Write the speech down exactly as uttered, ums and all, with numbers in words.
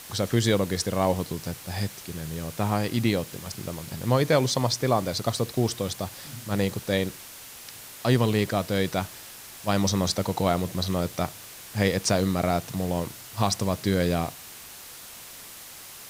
kun sä fysiologisesti rauhoitut, että hetkinen, joo, tämähän on idioottimasti, mitä mä oon tehnyt. Mä oon itse ollut samassa tilanteessa. kaksituhattakuusitoista mä niin kuin tein aivan liikaa töitä. Vaimo sanoi sitä koko ajan, mutta mä sanoin, että hei, et sä ymmärrä, että mulla on haastava työ ja